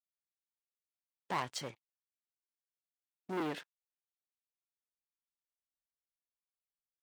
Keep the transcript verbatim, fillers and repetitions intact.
Pace. Mir.